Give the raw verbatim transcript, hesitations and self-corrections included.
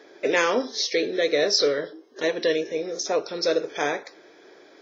now, straightened, I guess, or I haven't done anything. That's how it comes out of the pack.